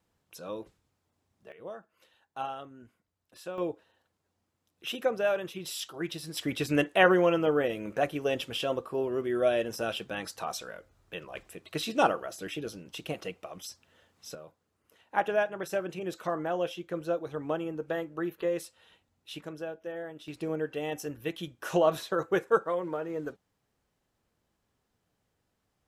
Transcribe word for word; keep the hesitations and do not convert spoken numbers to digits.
So there you are. Um, so she comes out and she screeches and screeches, and then everyone in the ring, Becky Lynch, Michelle McCool, Ruby Riott, and Sasha Banks, toss her out in like fifty, because she's not a wrestler. She doesn't, she can't take bumps. So after that, number seventeen is Carmella. She comes out with her Money in the Bank briefcase. She comes out there and she's doing her dance, and Vicky clubs her with her own Money in the